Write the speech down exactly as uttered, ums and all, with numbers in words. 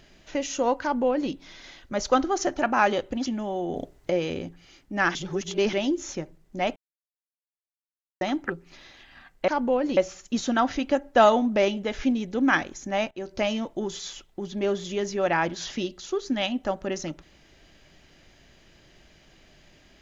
fechou, acabou ali. Mas quando você trabalha, principalmente no, é, na arte de emergência, né, por exemplo, acabou ali. Isso não fica tão bem definido mais, né? Eu tenho os, os meus dias e horários fixos, né? Então, por exemplo,